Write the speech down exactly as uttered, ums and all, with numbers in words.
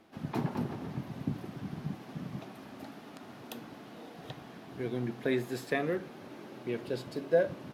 We are going to place the standard. We have tested that.